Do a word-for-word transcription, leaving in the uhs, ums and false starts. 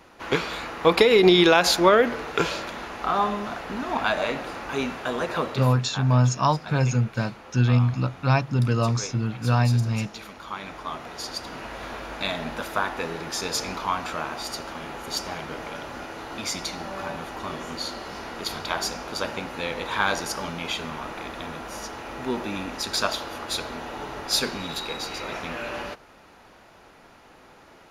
Okay, any last word? Um, no, I, I, I like how George reminds all present that the ring um, rightly belongs to the Rhinemate. Different kind of cloud-based system, and the fact that it exists in contrast to kind of the standard uh, E C two kind of clones is fantastic, because I think there it has its own niche in the market, and it will be successful for certain certain use cases, I think.